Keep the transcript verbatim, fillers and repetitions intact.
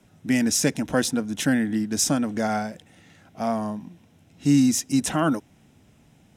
being the second person of the Trinity, the Son of God, um, he's eternal.